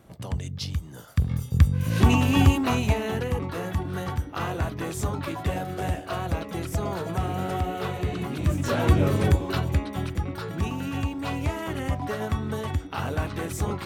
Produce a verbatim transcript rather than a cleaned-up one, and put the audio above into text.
dans les jeans. Mimi yere deme, à la descente qui deme, à la descente Mimi yere deme, à la descente